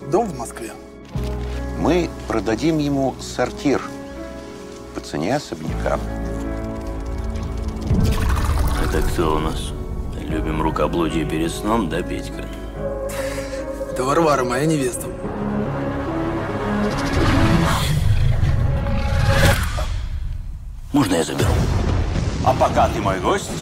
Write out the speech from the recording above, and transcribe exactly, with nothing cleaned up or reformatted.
Дом в Москве. Мы продадим ему сортир по цене особняка. Это кто у нас? Любим рукоблудие перед сном, да, Петька? Это Варвара, моя невеста. Можно я заберу? А пока ты мой гость,